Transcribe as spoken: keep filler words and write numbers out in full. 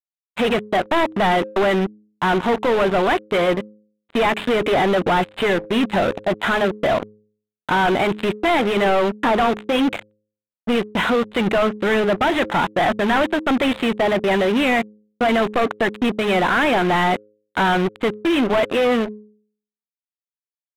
take a step back that when um, Hochul was elected, she actually at the end of last year vetoed a ton of bills. Um, and she said, you know, I don't think these bills should go through the budget process. And that was just something she said at the end of the year. So I know folks are keeping an eye on that um, to see what is